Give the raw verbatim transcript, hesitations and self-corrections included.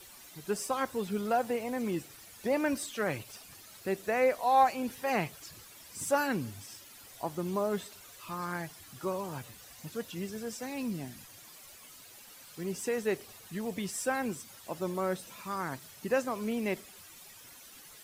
The disciples who love their enemies demonstrate that they are in fact sons of the Most High God. That's what Jesus is saying here. When he says that you will be sons of the Most High, he does not mean that